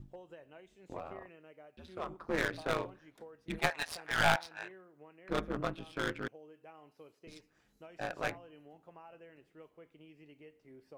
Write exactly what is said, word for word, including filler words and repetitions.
holds that nice and secure, wow. and then I got Just two so I'm clear, so you get in a severe accident, here, here, go through a bunch of surgery, hold it down so it stays nice and like, solid and won't come out of there, and it's real quick and easy to get to. So